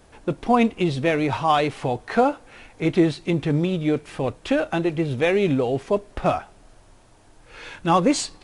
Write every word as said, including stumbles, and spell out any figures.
The point is very high for k, it is intermediate for t, and it is very low for p. Now this